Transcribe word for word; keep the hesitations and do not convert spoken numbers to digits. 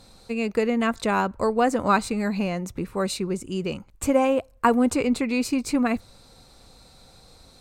doing a good enough job or wasn't washing her hands before she was eating. Today, I want to introduce you to my